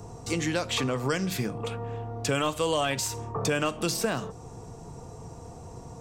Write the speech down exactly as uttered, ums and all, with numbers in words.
introduction of Renfield. Turn off the lights, turn up the sound.